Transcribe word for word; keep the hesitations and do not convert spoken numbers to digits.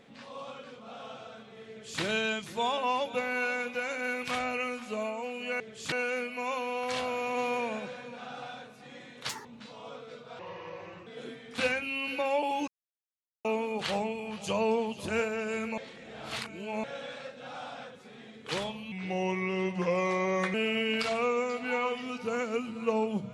شفا بده مرزای شما دل مولا حاجات ما ام البنین ابی عبدالله